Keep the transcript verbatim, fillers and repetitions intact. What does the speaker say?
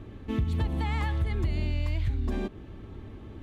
Je préfère